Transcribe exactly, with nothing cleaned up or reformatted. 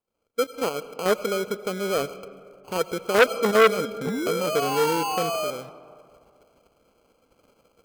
This part, isolated from the rest, had besides the emergency another in the rude temporary.